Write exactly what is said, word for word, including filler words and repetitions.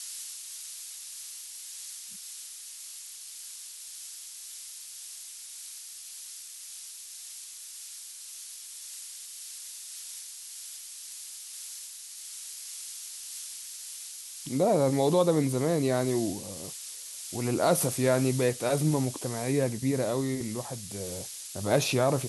لا لا، الموضوع ده من زمان يعني و... وللأسف يعني بقت أزمة مجتمعية كبيرة قوي. الواحد آه، ما بقاش يعرف